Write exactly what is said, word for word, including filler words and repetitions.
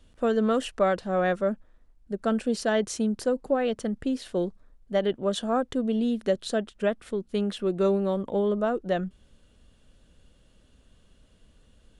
For the most part, however, the countryside seemed so quiet and peaceful that it was hard to believe that such dreadful things were going on all about them.